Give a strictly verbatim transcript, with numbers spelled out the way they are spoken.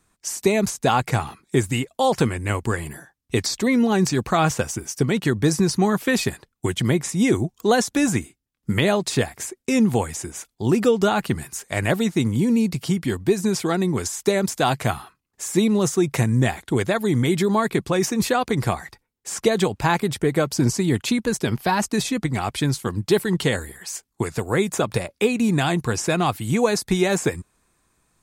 Stamps dot com is the ultimate no-brainer. It streamlines your processes to make your business more efficient, which makes you less busy. Mail checks, invoices, legal documents, and everything you need to keep your business running with Stamps dot com. Seamlessly connect with every major marketplace and shopping cart. Schedule package pickups and see your cheapest and fastest shipping options from different carriers, with rates up to eighty-nine percent off U S P S and